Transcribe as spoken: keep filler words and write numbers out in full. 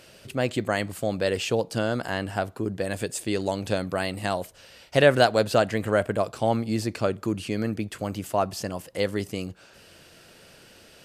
which make your brain perform better short-term and have good benefits for your long-term brain health. Head over to that website, drink arepa dot com, use the code GOODHUMAN, big twenty-five percent off everything.